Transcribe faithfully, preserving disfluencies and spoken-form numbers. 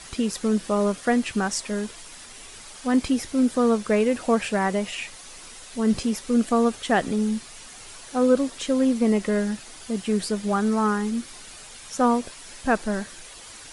teaspoonful of French mustard, one teaspoonful of grated horseradish, one teaspoonful of chutney, a little chili vinegar, the juice of one lime, salt, pepper.